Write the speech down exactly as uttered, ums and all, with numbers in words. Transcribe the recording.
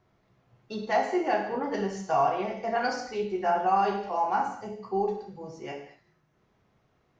I testi di alcune delle storie erano scritti da Roy Thomas e Kurt Busiek.